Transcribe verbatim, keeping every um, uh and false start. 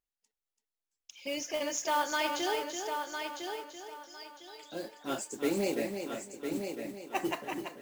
Who's going to start, Nigel? Start, Nigel? It has to be me then. It has to be me then.